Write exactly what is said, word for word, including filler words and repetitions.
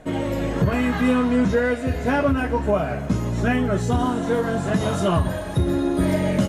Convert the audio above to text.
Plainfield, New Jersey Tabernacle Choir. Sing the song, children, sing your song.